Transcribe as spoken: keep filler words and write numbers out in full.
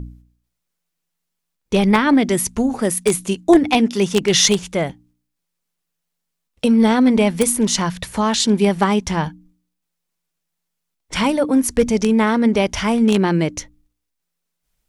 Der Name des Buches ist die unendliche Geschichte. Im Namen der Wissenschaft forschen wir weiter. Teile uns bitte die Namen der Teilnehmer mit.